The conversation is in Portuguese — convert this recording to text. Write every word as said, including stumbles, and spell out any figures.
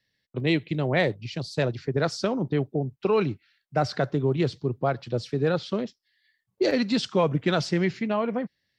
torneio que não é de chancela de federação, não tem o controle das categorias por parte das federações, e aí ele descobre que na semifinal ele vai